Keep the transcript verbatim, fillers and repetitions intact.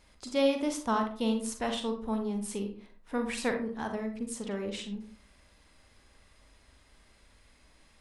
Today, this thought gains special poignancy from certain other consideration.